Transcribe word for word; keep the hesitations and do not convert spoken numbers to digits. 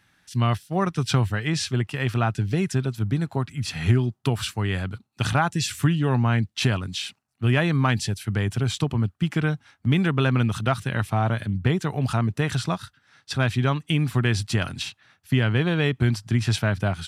Maar voordat het zover is, wil ik je even laten weten dat we binnenkort iets heel tofs voor je hebben. De gratis Free Your Mind Challenge. Wil jij je mindset verbeteren, stoppen met piekeren, minder belemmerende gedachten ervaren en beter omgaan met tegenslag? Schrijf je dan in voor deze challenge via w w w punt driehonderdzesenzestig dagen